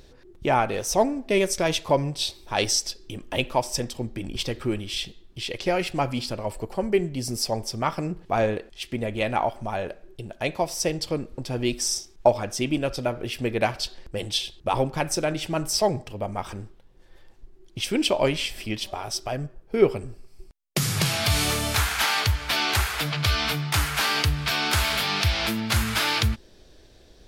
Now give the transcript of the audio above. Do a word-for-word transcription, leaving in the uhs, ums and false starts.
Ja, der Song, der jetzt gleich kommt, heißt Im Einkaufszentrum bin ich der König. Ich erkläre euch mal, wie ich darauf gekommen bin, diesen Song zu machen, weil ich bin ja gerne auch mal in Einkaufszentren unterwegs. Auch als Sehbehinderter, da habe ich mir gedacht, Mensch, warum kannst du da nicht mal einen Song drüber machen? Ich wünsche euch viel Spaß beim Hören.